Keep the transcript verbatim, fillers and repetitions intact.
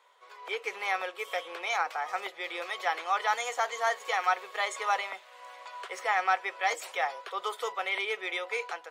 ये कितने M L की पैकिंग में आता है हम इस वीडियो में जानेंगे और जानेंगे साथ ही साथ इसके एम आर पी प्राइस के बारे में। इसका एम आर पी प्राइस क्या है, तो दोस्तों बने रहिए वीडियो के अंत तक।